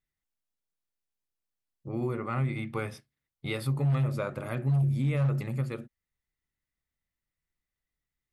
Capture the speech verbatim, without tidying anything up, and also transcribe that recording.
Uh, hermano, y, y pues, ¿y eso cómo es? O sea, ¿traes alguna guía? ¿Lo tienes que hacer?